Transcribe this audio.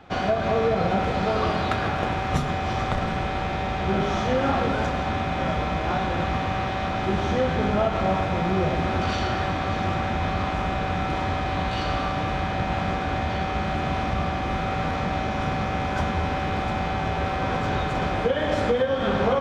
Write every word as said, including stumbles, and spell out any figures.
Big scale and